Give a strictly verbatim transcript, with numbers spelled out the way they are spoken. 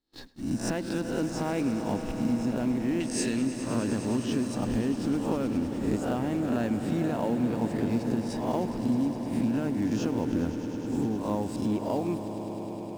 Die Zeit wird dann zeigen, ob diese dann gewillt sind, Walter Rothschilds Appell zu befolgen. Bis dahin bleiben viele Augen darauf gerichtet, auch die vieler jüdischer Wobbler. Worauf die Augen